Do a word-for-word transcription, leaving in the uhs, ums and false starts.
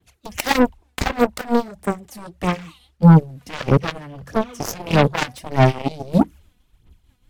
你看他们都没有当做呆。嗯，对，他们只是没有画出来而已。